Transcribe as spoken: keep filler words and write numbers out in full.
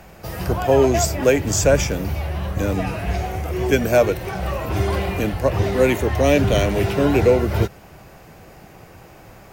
proposed late in session and didn't have it in ready for prime time. We turned it over to